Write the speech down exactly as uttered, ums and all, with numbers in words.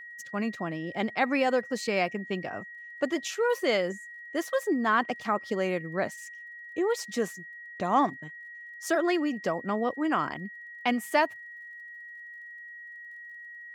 twenty twenty and every other cliche I can think of. But the truth is, this was not a calculated risk. It was just dumb. Certainly, we don't know what went on. And Seth